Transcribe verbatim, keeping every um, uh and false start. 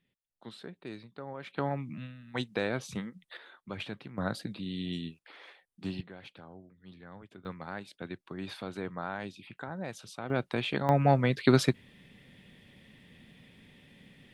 Com certeza. Então, eu acho que é uma, uma ideia, assim, bastante massa de, de gastar um milhão e tudo mais, para depois fazer mais e ficar nessa, sabe? Até chegar um momento que você